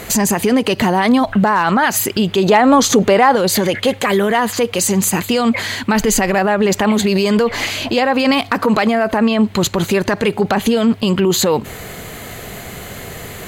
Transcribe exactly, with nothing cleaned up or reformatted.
sensación de que cada año va a más y que ya hemos superado eso de qué calor hace, qué sensación más desagradable estamos viviendo, y ahora viene acompañada también pues por cierta preocupación, incluso